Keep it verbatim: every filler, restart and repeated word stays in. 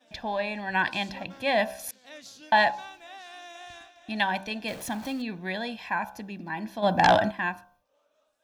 toy and we're not anti-gifts, but you know, I think it's something you really have to be mindful about and have